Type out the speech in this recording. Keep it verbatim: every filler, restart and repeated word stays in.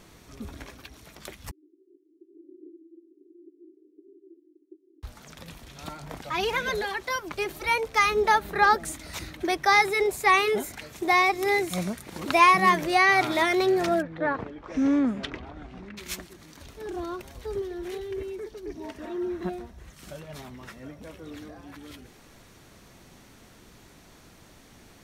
I have a lot of different kind of rocks because in science there is there are, we are learning about rock. Hmm. Rock to